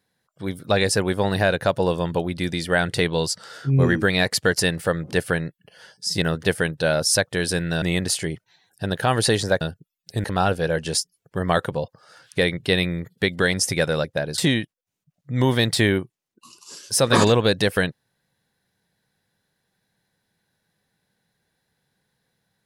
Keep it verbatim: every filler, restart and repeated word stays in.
we've, like I said, we've only had a couple of them, but we do these roundtables mm. where we bring experts in from different, you know, different uh, sectors in the, in the industry. And the conversations that uh, come out of it are just remarkable. Getting getting big brains together like that is to move into something a little bit different.